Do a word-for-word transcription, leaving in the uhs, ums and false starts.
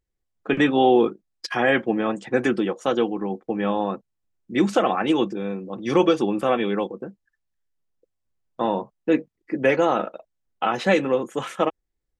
그리고 잘 보면 걔네들도 역사적으로 보면 미국 사람 아니거든. 막 유럽에서 온 사람이고 이러거든. 어. 근데 그 내가 아시아인으로서